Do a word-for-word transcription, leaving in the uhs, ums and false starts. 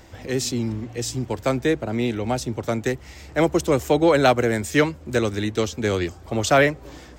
Es, in, es importante, para mí lo más importante, hemos puesto el foco en la prevención de los delitos de odio. Como saben,